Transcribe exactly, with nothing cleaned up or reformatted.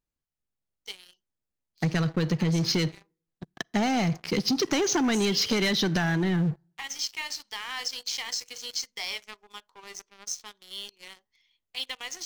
Sim. Aquela coisa que a gente... É, que a gente tem essa mania Sim. de querer ajudar, né? A gente quer ajudar, a gente acha que a gente deve alguma coisa pra nossa família. Ainda mais a